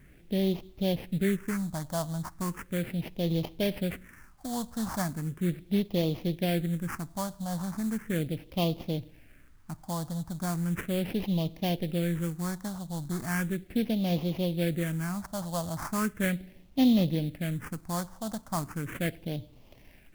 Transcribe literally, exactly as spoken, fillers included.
Today's press briefing by government spokesperson Stelios Petrou, who will present and give details regarding the support measures in the field of culture. According to government sources, more categories of workers will be added to the measures already announced, as well as short-term and medium-term support for the culture sector.